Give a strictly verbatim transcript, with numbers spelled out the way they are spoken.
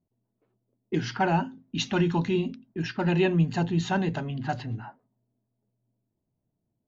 Euskara, historikoki, Euskal Herrian mintzatu izan eta mintzatzen da.